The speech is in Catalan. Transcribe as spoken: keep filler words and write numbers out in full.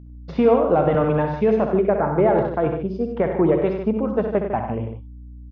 La denominació s'aplica també a l'espai físic que acull aquest tipus d'espectacle.